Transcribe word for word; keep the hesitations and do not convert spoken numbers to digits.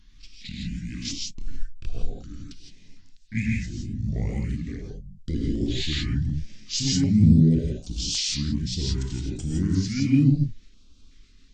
She is my target. Even minor abortion. So you walk the streets of the curfew?